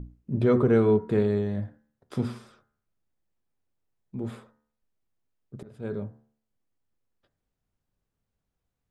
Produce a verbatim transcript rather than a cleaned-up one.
Yo creo que... Uf, uf, el tercero.